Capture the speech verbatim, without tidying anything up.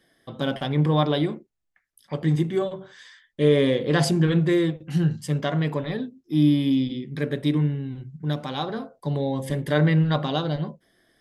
para también probarla yo. Al principio eh, era simplemente sentarme con él y repetir un- una palabra, como centrarme en una palabra, ¿no?